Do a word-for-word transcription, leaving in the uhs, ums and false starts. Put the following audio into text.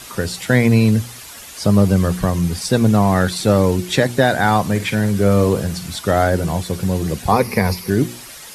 Chris Training. Some of them are from the seminar. So check that out. Make sure and go and subscribe, and also come over to the podcast group